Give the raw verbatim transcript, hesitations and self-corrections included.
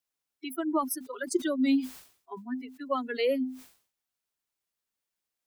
Tiffin box தொலைச்சிட்டோமே, அம்மா திட்டுவாங்களே.